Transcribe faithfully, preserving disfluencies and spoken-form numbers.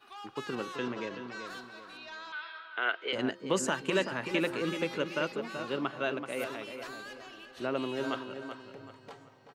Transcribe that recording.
من كتر ما الفيلم جامد. آه بص هحكي لك هحكي لك ايه الفكره بتاعته من غير ما احرق لك اي حاجه. لا لا من غير ما احرق.